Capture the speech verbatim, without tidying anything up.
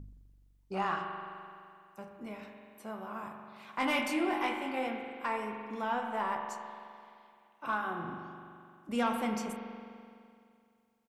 Yeah. Um, but yeah, it's a lot. And I do, I think I, I love that, um, the authenticity